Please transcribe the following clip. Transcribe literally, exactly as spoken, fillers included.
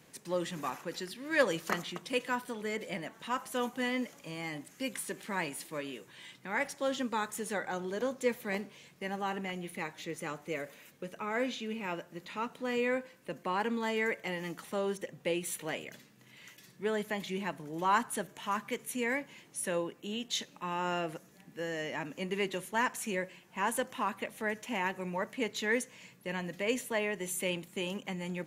explosion box, which is really fun. You take off the lid and it pops open, and big surprise for you. Now, our explosion boxes are a little different than a lot of manufacturers out there. With ours, you have the top layer, the bottom layer, and an enclosed base layer. Really fun. You have lots of pockets here, so each of the um, individual flaps here has a pocket for a tag or more pictures. Then on the base layer, the same thing, and then your